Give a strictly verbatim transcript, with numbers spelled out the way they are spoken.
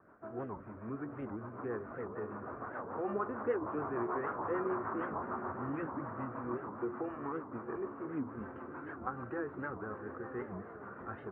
one of his music videos, this guy referred to him. Or more, this guy would just refer anything, music video, performances, anything you weak. And guys, now they have recruited him as a